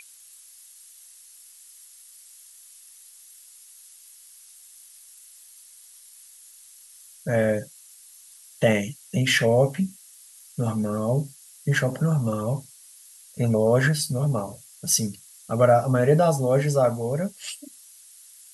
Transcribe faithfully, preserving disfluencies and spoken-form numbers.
É, tem. Tem shopping normal, tem shopping normal, tem lojas normal. Assim, agora, a maioria das lojas agora